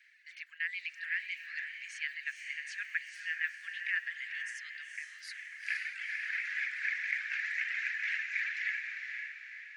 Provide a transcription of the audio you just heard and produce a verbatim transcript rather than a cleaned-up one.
El Tribunal Electoral del Poder Judicial de la Federación, magistrada Mónica Annalí Soto Fregoso.